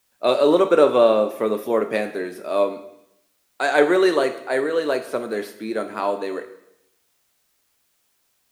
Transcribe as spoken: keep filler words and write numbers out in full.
A, a little bit of uh for the Florida Panthers. Um, I, I really like I really like some of their speed on how they were